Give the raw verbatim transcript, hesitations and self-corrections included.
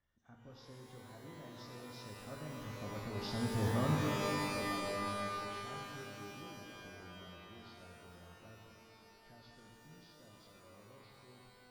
عباس جوهری رئیس ستاد انتخابات استان تهران